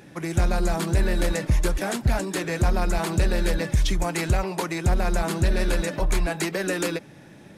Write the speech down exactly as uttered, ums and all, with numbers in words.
Body la la lang, lele lele. You can't can de la la lang, lele lele. She want the long body la la lang, lele lele. Up inna the belly lele.